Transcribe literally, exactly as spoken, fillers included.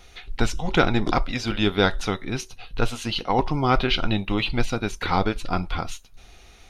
Das Gute an dem Abisolierwerkzeug ist, dass es sich automatisch an den Durchmesser des Kabels anpasst.